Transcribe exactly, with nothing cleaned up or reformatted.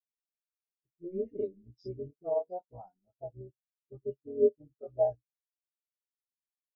Dwi ddim sydd yn dod o'r blaen oherwydd bod y byd yn rhyfedd.